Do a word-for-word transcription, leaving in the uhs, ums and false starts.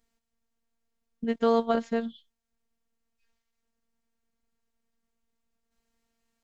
De todo va a ser.